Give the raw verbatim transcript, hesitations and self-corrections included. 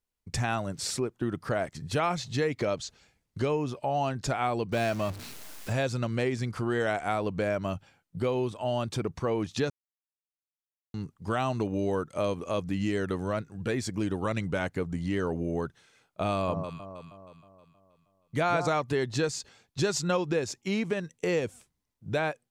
talent slip through the cracks. Josh Jacobs goes on to Alabama, has an amazing career at Alabama, goes on to the pros, just ground award of, of the year, the run, basically the running back of the year award. Um, um, um, guys yeah. out there, just just know this: even if that